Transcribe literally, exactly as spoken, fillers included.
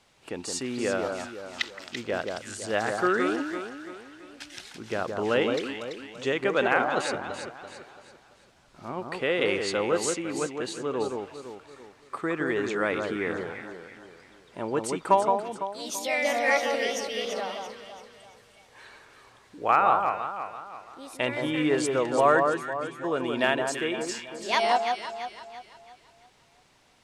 You can see uh, we got Zachary, we got Blake, Jacob, and Allison. Okay, so let's see what this little critter is right here. And what's he called? Eastern Hercules beetle. Wow. And he is the largest beetle in the United States? Yep.